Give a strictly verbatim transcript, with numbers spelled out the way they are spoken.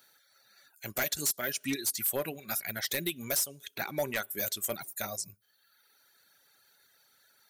Ein weiteres Beispiel ist die Forderung nach einer ständigen Messung der Ammoniakwerte von Abgasen.